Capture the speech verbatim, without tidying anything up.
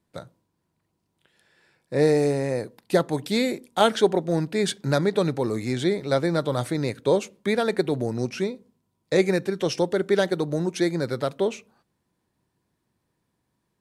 Ε, και από εκεί άρχισε ο προπονητής να μην τον υπολογίζει, δηλαδή να τον αφήνει εκτός. Πήρανε και τον Μπονούτσι, έγινε τρίτο στόπερ, πήραν και τον Μπονούτσι, έγινε τέταρτος.